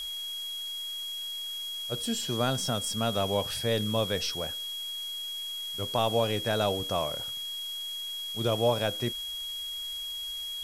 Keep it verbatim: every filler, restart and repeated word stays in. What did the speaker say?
As-tu souvent le sentiment d'avoir fait le mauvais choix, de ne pas avoir été à la hauteur ou d'avoir raté